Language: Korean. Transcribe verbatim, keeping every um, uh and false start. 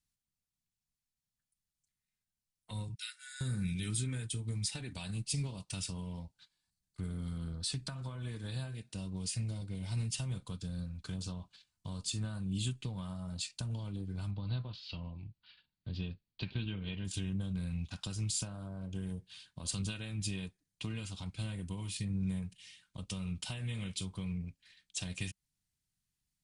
어, 나는 요즘에 조금 살이 많이 찐 것 같아서 그 식단 관리를 해야겠다고 생각을 하는 참이었거든. 그래서 어, 지난 이 주 동안 식단 관리를 한번 해봤어. 이제 대표적으로 예를 들면은 닭가슴살을 어, 전자레인지에 돌려서 간편하게 먹을 수 있는 어떤 타이밍을 조금 잘